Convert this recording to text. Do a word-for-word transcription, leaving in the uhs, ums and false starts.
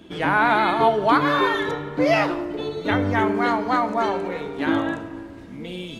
呀哇呀呀哇哇哇喂呀咪